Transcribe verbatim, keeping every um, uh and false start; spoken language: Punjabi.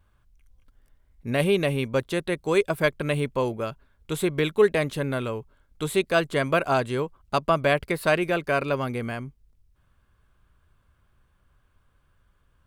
ਨਹੀਂ ਨਹੀਂ ਬੱਚੇ 'ਤੇ ਕੋਈ ਅਫੈਕਟ ਨਹੀਂ ਪਊਗਾ ਤੁਸੀਂ ਬਿਲਕੁਲ ਟੈਨਸ਼ਨ ਨਾ ਲਓ ਤੁਸੀਂ ਕੱਲ੍ਹ ਚੈਂਬਰ ਆ ਜਿਓ ਆਪਾਂ ਬੈਠ ਕੇ ਸਾਰੀ ਗੱਲ ਕਰ ਲਵਾਂਗੇ ਮੈਮ